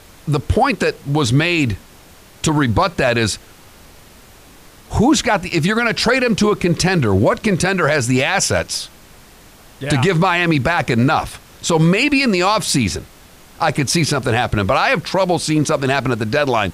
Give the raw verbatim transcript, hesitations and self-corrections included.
the point that was made to rebut that is, who's got the, if you're going to trade him to a contender, what contender has the assets yeah. to give Miami back enough? So maybe in the offseason, I could see something happening, but I have trouble seeing something happen at the deadline